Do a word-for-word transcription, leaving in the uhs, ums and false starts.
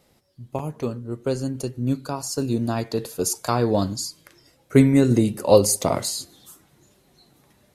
Barton represented Newcastle United for Sky One's Premier League All-Stars.